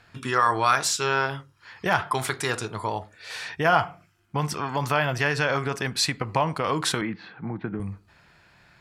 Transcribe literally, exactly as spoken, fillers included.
P R-wise uh, ja. conflicteert het nogal. Ja, want, want Wijnand, jij zei ook dat in principe banken ook zoiets moeten doen.